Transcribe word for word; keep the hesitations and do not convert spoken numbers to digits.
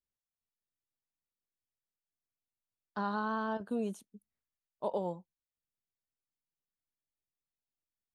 아, 그럼 이제, 어어.